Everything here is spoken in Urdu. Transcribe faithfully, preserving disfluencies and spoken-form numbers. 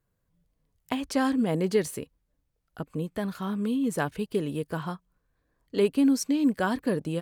ایچ آر مینیجر سے اپنی تنخواہ میں اضافے کے لیے کہا لیکن اس نے انکار کر دیا۔